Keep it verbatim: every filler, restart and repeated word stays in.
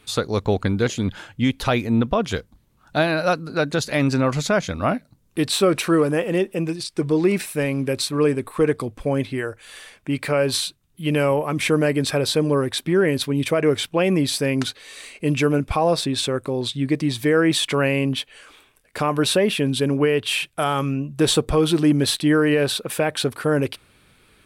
cyclical condition, you tighten the budget. And that, that just ends in a recession, right? It's so true. And, and, it, and it's the belief thing that's really the critical point here, because you know, I'm sure Megan's had a similar experience. When you try to explain these things in German policy circles, you get these very strange conversations in which um, the supposedly mysterious effects of current